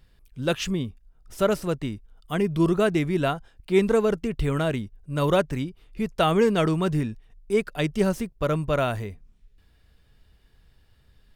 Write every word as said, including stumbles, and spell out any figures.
लक्ष्मी, सरस्वती आणि दुर्गा देवीला केंद्रवर्ती ठेवणारी नवरात्री ही तामिळनाडूमधील एक ऐतिहासिक परंपरा आहे.